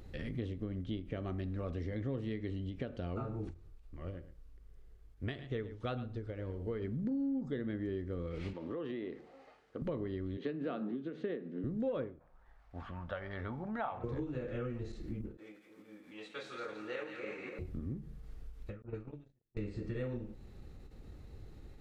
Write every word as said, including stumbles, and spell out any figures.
que si condica ma mendrata c'è così che si dicattava me che canto che ne poi bu che mi viene così e poi io senza anni tutto sempre non vuoi non sono tagliato come l'altro ero in espresso da Rondeo che ero nel gruppo se teneva un